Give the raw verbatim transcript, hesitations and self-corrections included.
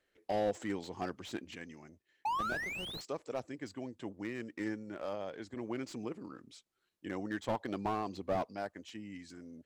all feels one hundred percent genuine. And that's the type of stuff that I think is going to win in uh, is going to win in some living rooms. You know, when you're talking to moms about mac and cheese and